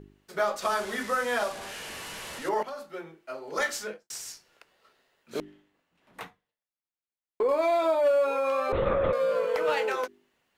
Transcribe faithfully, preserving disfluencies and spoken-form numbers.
It's about time we bring out your husband, Alexis. Whoa!